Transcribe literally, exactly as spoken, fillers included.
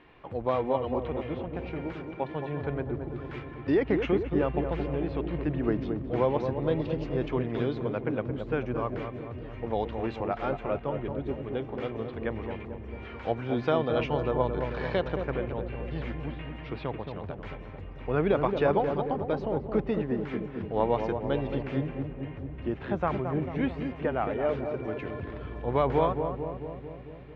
On va avoir un moteur de deux cent quatre chevaux, trois cent dix newton mètres de couple. Et il y a quelque chose qui est important de signaler sur toutes les B Y D. On va avoir cette magnifique signature lumineuse qu'on appelle la moustache du dragon. On va retrouver sur la Han, sur la Tang, deux autres modèles qu'on a dans notre gamme aujourd'hui. En plus de ça, on a la chance d'avoir de très très très belles jantes dix-huit pouces, chaussées en continental. On a vu la partie avant, maintenant passons au côté du véhicule. On va avoir cette magnifique ligne qui est très harmonieuse jusqu'à l'arrière de cette voiture. On va avoir